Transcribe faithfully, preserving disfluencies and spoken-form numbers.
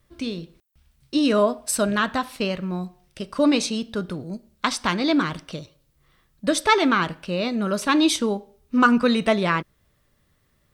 tutti. Io sono nata a Fermo, che come ci hai detto tu, sta nelle Marche. Dove sta le Marche non lo sa nessuno, manco gli italiani.